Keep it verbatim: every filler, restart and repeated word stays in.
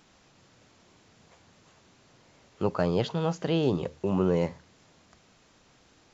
ну конечно настроение умные